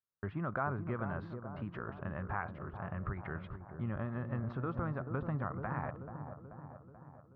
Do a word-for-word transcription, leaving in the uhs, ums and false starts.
You know, God has given us teachers and, and pastors and, and preachers. You know, and, and, and so those things those things aren't bad.